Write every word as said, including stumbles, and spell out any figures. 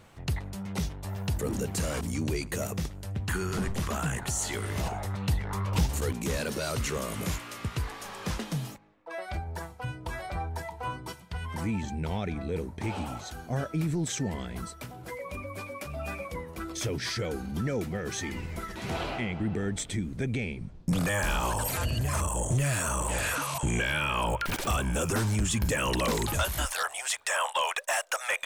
From the time you wake up, good vibes cereal. Forget about drama. These naughty little piggies are evil swines. So show no mercy. Angry Birds two, the game. Now, now, now, now, now. Another music download. Another music download at the Mega